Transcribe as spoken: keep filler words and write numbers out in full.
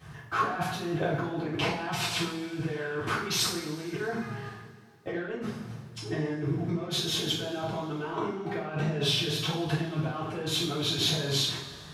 crafted a golden calf through their priestly leader, Aaron. And Moses has been up on the mountain. God has just told him about this. Moses has